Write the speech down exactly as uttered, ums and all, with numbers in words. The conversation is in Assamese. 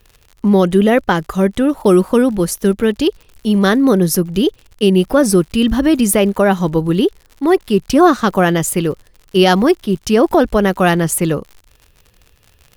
মডুলাৰ পাকঘৰটোৰ সৰু সৰু বস্তুৰ প্ৰতি ইমান মনোযোগ দি এনেকুৱা জটিলভাৱে ডিজাইন কৰা হ'ব বুলি মই কেতিয়াও আশা কৰা নাছিলোঁ। এয়া মই কেতিয়াও কল্পনা কৰা নাছিলোঁ।